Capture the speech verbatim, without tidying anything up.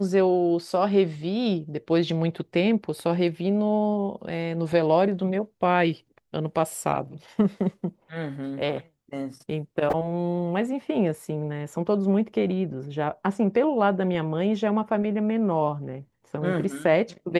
eu só revi, depois de muito tempo, só revi no, eh, no velório do meu pai, ano passado. Uhum. É. Penso. Então, mas enfim, assim, né? São todos muito queridos. Já, assim, pelo lado da minha mãe, já é uma família menor, né? São entre Uhum. sete,